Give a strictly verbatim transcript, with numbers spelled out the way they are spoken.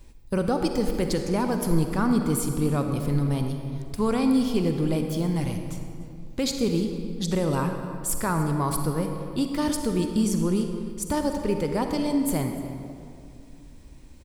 Родопите впечатляват с уникалните си природни феномени, творени хилядолетия наред. Пещери, ждрела, скални мостове и карстови извори стават притегателен център